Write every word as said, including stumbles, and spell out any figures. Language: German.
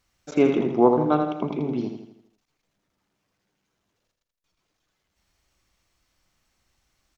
fehlt in Burgenland und in Wien.